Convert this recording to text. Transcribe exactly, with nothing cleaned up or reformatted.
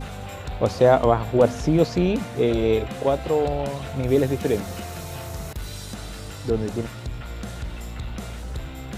O sea, vas a jugar sí o sí eh, cuatro niveles diferentes. Donde tienes...